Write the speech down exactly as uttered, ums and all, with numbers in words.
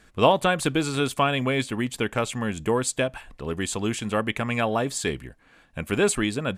With all types of businesses finding ways to reach their customers' doorstep, Delivery Solutions are becoming a lifesaver. And for this reason, a